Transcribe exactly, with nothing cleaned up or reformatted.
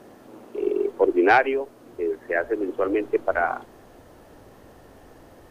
eh, ordinario que se hace mensualmente para